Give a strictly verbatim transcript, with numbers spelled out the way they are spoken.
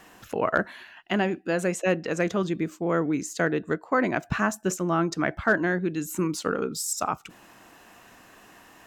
for. And I, as I said, as I told you before we started recording, I've passed this along to my partner who did some sort of software